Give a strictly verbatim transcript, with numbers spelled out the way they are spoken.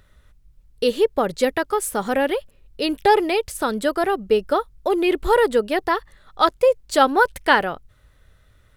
ଏହି ପର୍ଯ୍ୟଟକ ସହରରେ ଇଣ୍ଟର୍‌ନେଟ୍ ସଂଯୋଗର ବେଗ ଓ ନିର୍ଭରଯୋଗ୍ୟତା ଅତି ଚମତ୍କାର।